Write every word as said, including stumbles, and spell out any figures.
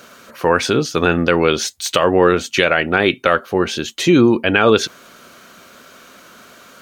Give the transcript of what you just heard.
Forces, and then there was Star Wars Jedi Knight Dark Forces two, and now this